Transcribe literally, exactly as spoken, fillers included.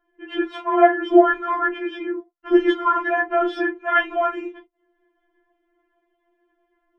If this fire is what encourages you, please contact us at nine one eight